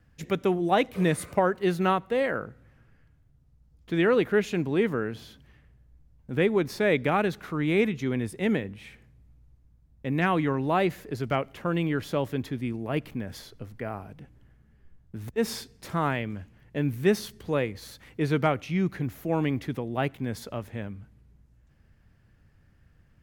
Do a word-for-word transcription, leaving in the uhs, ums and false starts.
but the likeness part is not there. To the early Christian believers, they would say, God has created you in His image, and now your life is about turning yourself into the likeness of God. This time and this place is about you conforming to the likeness of Him.